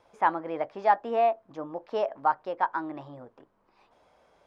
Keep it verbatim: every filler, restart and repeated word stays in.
सामग्री रखी जाती है जो मुख्य वाक्य का अंग नहीं होती।